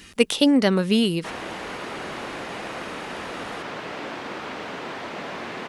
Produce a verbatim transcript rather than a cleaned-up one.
The Kingdom of Eve.